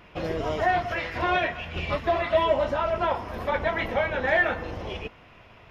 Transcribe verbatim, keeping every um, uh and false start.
Every time! It's going to go, was that enough? In fact, every turn in Ireland.